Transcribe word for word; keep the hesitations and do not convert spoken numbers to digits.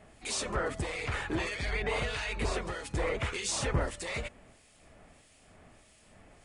It's your birthday. Live every day like it's your birthday. It's your birthday.